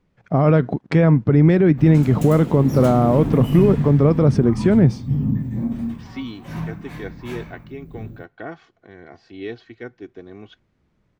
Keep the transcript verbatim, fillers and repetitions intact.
Ahora cu- quedan primero y tienen que jugar contra otros clubes, contra otras selecciones. Sí, fíjate que así es, aquí en CONCACAF, eh, así es, fíjate, tenemos